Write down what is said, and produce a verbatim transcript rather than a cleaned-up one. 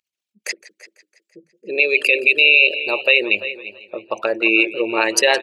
Ini weekend gini ngapain nih? Apakah di rumah aja